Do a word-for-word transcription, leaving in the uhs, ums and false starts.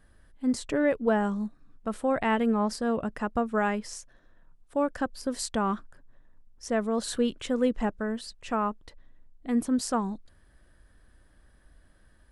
and stir it well before adding also a cup of rice, four cups of stock, several sweet chili peppers chopped, and some salt.